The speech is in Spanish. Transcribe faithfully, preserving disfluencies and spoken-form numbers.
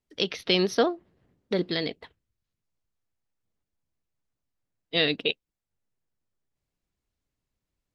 extenso del planeta. Okay.